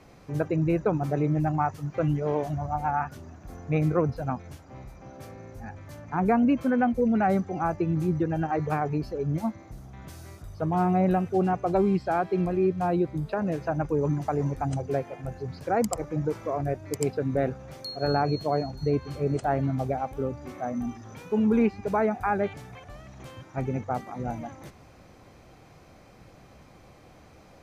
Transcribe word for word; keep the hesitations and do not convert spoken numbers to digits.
Pagdating dito, madali nyo nang matuntun yung mga main roads, ano. Hanggang dito na lang po muna yung pong ating video na naibahagi sa inyo. Sa mga ngayon lang po napagawi sa ating maliit na YouTube channel, sana po huwag nyo kalimutang mag-like at mag-subscribe. Pakipindot po ang notification bell para lagi po kayong updated anytime na mag-upload po tayo ng video. Kung muli si Kabayang Alex, lagi nagpapaalala.